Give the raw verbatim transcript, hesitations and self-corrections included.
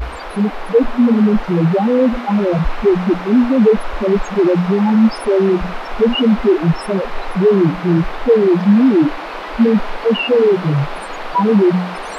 This moment a wild Arab who could enter this place with a grand sword, pushing to insult, wound, and kill his knee. His assuredly, I would